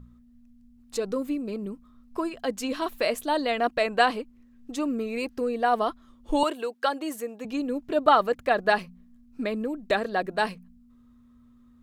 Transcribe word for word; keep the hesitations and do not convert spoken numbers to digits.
ਜਦੋਂ ਵੀ ਮੈਨੂੰ ਕੋਈ ਅਜਿਹਾ ਫੈਸਲਾ ਲੈਣਾ ਪੈਂਦਾ ਹੈ ਜੋ ਮੇਰੇ ਤੋਂ ਇਲਾਵਾ ਹੋਰ ਲੋਕਾਂ ਦੀ ਜ਼ਿੰਦਗੀ ਨੂੰ ਪ੍ਰਭਾਵਤ ਕਰਦਾ ਹੈ, ਮੈਨੂੰ ਡਰ ਲੱਗਦਾ ਹੈ।